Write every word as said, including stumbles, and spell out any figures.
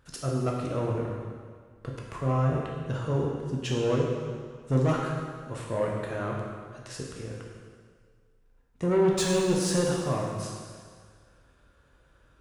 its unlucky owner, but the pride, the hope, the joy, the luck of Roaring Camp had disappeared. They were returning with sad hearts,